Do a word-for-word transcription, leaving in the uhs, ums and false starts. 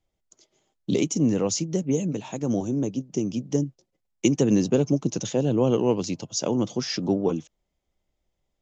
لقيت إن الرصيد ده بيعمل حاجة مهمة جدًا، جدًا، أنت بالنسبة لك ممكن تتخيلها اللي هو الأولى بسيطة، بس أول ما تخش جوّه الف